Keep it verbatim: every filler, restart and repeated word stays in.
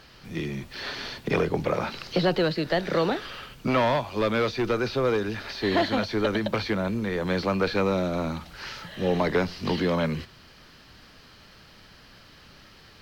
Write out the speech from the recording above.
I, i l'he comprada. És la teva ciutat, Roma? No, la meva ciutat és Sabadell. Sí, és una ciutat impressionant i a més l'han deixada molt maca últimament.